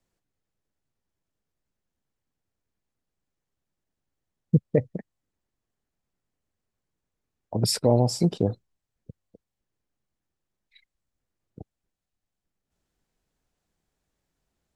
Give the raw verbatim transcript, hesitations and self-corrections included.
Abi sıkamazsın ki.